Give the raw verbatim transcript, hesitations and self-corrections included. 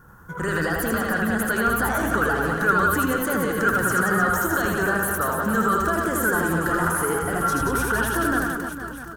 Rewelacyjna kabina stojąca Ergoline, promocyjne ceny, profesjonalna obsługa i doradztwo. Nowo otwarte solarium Galasy, Racibórz, Klasztorna.